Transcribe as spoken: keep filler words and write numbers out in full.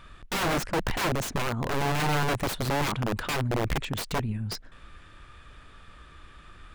I was compelled to smile, although I knew that this was not uncommon in picture studios.